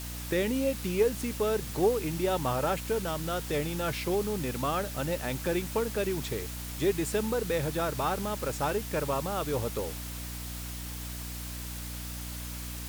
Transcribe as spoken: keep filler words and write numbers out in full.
તેણીએ ટીએલસી પર go India Maharashtra નામના તેણીના શોનું નિર્માણ અને એન્કરિંગ પણ કર્યું છે, જે ડિસેમ્બર બે હજાર બારમાં પ્રસારિત કરવામાં આવ્યો હતો.